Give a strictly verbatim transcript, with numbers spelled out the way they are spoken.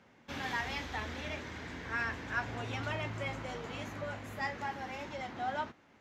La venta, mire, a, apoyemos el emprendedurismo salvadoreño de todos los